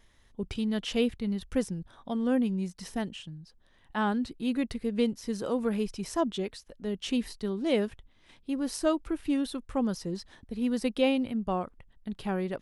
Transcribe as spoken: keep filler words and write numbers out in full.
Otina chafed in his prison on learning these dissensions, and, eager to convince his over-hasty subjects that their chief still lived, he was so profuse of promises that he was again embarked and carried up